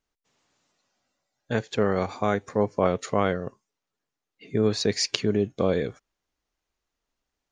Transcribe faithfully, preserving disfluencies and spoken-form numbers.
After a high-profile trial, he was executed by a